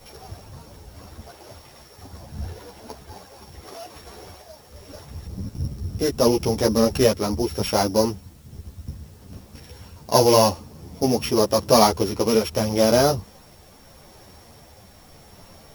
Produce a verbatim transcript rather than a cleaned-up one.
Itt aludtunk ebben a kietlen pusztaságban, ahol a homoksivatag találkozik a Vörös-tengerrel.